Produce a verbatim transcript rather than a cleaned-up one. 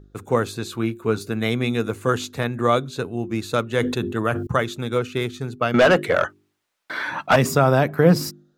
Of course, this week was the naming of the first ten drugs that will be subject to direct price negotiations by Medicare. I saw that, Chris.